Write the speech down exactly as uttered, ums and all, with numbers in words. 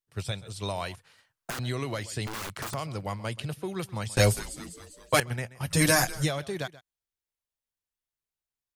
presenters live, and you'll always see me because I'm the one making a fool of myself. Wait a minute, I do that. Yeah, I do that.